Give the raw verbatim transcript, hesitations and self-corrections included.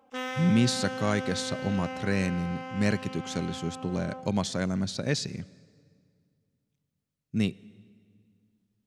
Missä kaikessa oma treenin merkityksellisyys tulee omassa elämässä esiin? Niin